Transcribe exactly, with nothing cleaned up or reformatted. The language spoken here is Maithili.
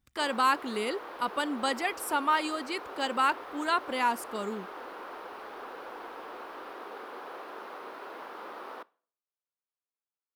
करबाक लेल अपन बजट समायोजित करबाक पूरा प्रयास करू।